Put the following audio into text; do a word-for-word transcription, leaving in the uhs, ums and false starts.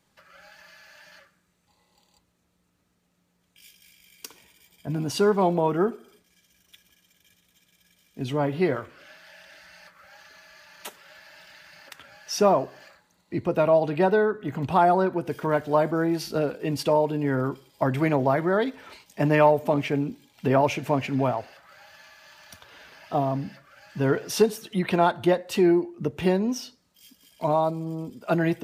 And then the servo motor is right here. So you put that all together, you compile it with the correct libraries uh, installed in your Arduino library, and they all function, they all should function well. Um, there, since you cannot get to the pins on underneath